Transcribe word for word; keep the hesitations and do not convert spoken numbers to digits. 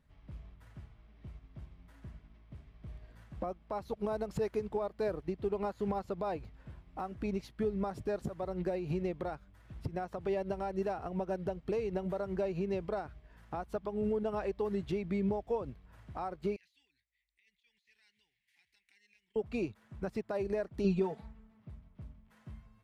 Pagpasok nga ng second quarter, dito na nga sumasabay ang Phoenix Fuelmaster sa Barangay Ginebra. Sinasabayan na nga nila ang magandang play ng Barangay Ginebra at sa pangunguna nga ito ni J B Mocon, R J Asul, Enchong Serrano at ang kanilang rookie na si Tyler Tio.